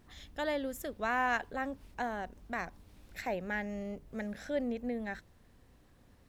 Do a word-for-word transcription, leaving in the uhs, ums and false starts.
ก็เลยรู้สึกว่าร่างเอ่อแบบไขมันมันขึ้นนิดนึงอะ